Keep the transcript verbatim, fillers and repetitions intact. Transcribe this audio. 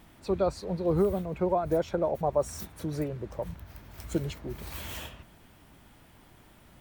sodass unsere Hörerinnen und Hörer an der Stelle auch mal was zu sehen bekommen. Finde ich gut.